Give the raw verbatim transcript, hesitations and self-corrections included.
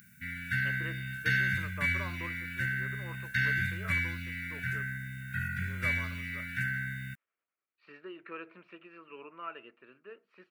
Yani direkt beşinci sınıftan sonra Anadolu Lisesi'ne giriyordun. Ortaokul ve liseyi Anadolu Lisesi'nde okuyordun. Bizim zamanımızda. Sizde ilköğretim sekiz yıl zorunlu hale getirildi. Siz